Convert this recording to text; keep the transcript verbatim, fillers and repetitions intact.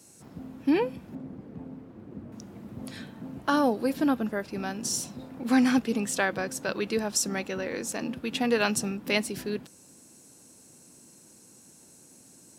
Hmm? Oh, we've been open for a few months. We're not beating Starbucks, but we do have some regulars, and we trended on some fancy food.